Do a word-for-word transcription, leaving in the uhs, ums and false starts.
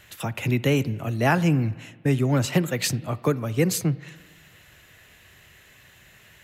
Fra Kandidaten og Lærlingen med Jonas Henriksen og Gunvor Jensen.